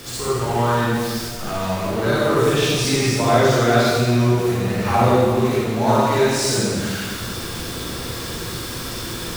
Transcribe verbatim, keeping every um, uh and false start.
Spurpoint, uh, whatever efficiencies buyers are asking you, and how to look at markets and